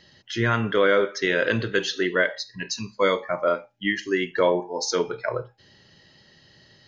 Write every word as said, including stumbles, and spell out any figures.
Gianduiotti are individually wrapped in a tinfoil cover, usually gold or silver colored.